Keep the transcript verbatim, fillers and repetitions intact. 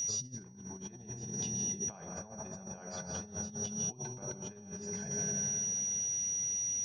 aussi le niveau génétique et par exemple des interactions génétiques autopathogènes discrètes.